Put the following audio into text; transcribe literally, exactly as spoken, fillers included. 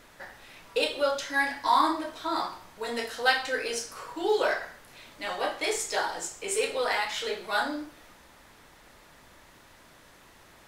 It will turn on the pump when the collector is cooler. Now what this does is it will actually run